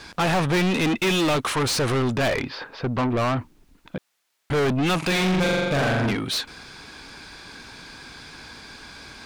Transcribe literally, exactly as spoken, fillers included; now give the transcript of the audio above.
I have been in ill luck for several days, said Banglar. I heard nothing but bad news.